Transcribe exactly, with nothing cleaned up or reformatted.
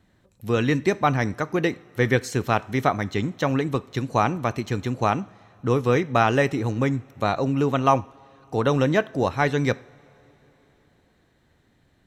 vừa liên tiếp ban hành các quyết định về việc xử phạt vi phạm hành chính trong lĩnh vực chứng khoán và thị trường chứng khoán đối với bà Lê Thị Hồng Minh và ông Lưu Văn Long, cổ đông lớn nhất của hai doanh nghiệp